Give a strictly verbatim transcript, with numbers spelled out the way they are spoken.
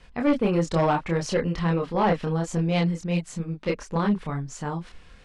Everything is dull after a certain time of life unless a man has made some fixed line for himself.